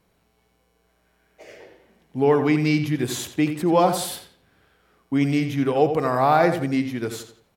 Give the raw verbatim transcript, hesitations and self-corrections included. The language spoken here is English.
Lord, we need you to speak to us. We need you to open our eyes. We need you to